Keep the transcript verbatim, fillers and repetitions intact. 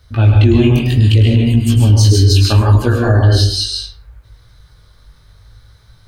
by doing and getting influences from other artists.